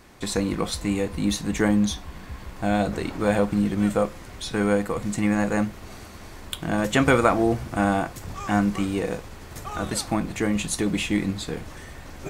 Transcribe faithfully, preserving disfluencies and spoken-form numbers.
just saying you lost the, uh, the use of the drones uh, that were helping you to move up, so uh, got to continue with that then. Uh, jump over that wall, uh, and the uh, at this point the drone should still be shooting, so